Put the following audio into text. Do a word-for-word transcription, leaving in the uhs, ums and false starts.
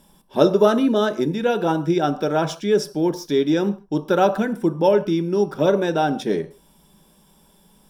હલ્દવાનીમાં ઇન્દિરા ગાંધી આંતરરાષ્ટ્રીય sports stadium Uttarakhand football ટીમનું ઘર મેદાન છે.